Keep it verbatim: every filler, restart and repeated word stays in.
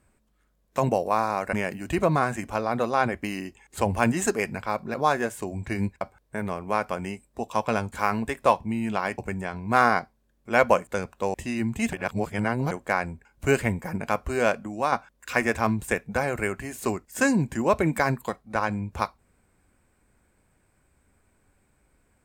ต้องบอกว่าเนี่ยอยู่ที่ประมาณ สี่พัน ล้านดอลลาร์ในปี สองพันยี่สิบเอ็ด นะครับและว่าจะสูงถึงแน่นอนว่าตอนนี้พวกเขากำลังทั้ง TikTok มีหลายตัวเป็นอย่างมากและบ่อยเติบโตทีมที่ถือดักงวกนั่งเดียวกันเพื่อแข่งกันนะครับเพื่อดูว่าใครจะทำเสร็จได้เร็วที่สุดซึ่งถือว่าเป็นการกดดันผลัก